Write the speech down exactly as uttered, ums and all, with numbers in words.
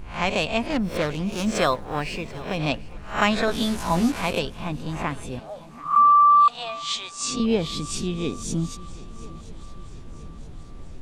台北 F M 九零点九，我是涂惠美，欢迎收听《从台北看天下》节目。今天是七月十七日，星期